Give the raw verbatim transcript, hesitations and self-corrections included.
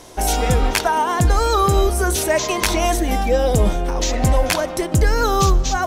I swear if I lose a second chance with you, I wouldn't know what to do. I